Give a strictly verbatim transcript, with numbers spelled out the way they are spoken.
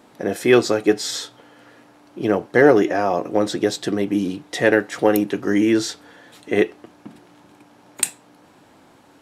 and it feels like it's, you know, barely out. Once it gets to maybe ten or twenty degrees, it